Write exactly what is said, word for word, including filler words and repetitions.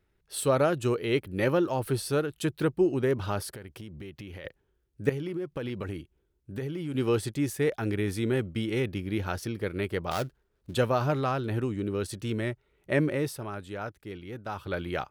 स्वरा, जो एक naval officer चित्रपु Uday Bhaskar की बेटी है, देहली में पली बढ़ी। दिल्ली यूनिवर्सिटी से अंग्रेज़ी में बी ए डिग्री हासिल करने के बाद जवाहर लाल नेहरू यूनिवर्सिटी में एम ए समाजियात के लिए दाखिला लिया।